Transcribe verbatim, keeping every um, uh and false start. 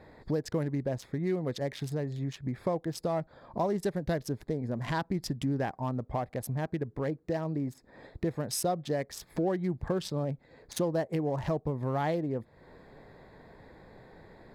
what's going to be best for you and which exercises you should be focused on, all these different types of things. I'm happy to do that on the podcast. I'm happy to break down these different subjects for you personally so that it will help a variety of